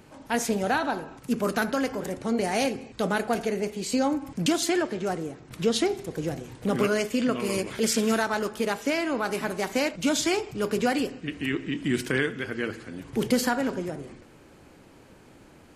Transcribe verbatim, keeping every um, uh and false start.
al señor Ábalos y por tanto le corresponde a él tomar cualquier decisión. Yo sé lo que yo haría, yo sé lo que yo haría. No puedo decir lo no, que el señor Ábalos quiere hacer o va a dejar de hacer. Yo sé lo que yo haría. ¿Y, y, y usted dejaría el escaño? Usted sabe lo que yo haría.